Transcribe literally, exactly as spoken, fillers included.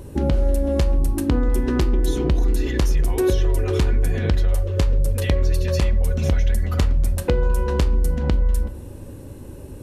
Suchen Sie jetzt die Ausschau nach einem Behälter, in dem sich die Teebeutel verstecken könnten.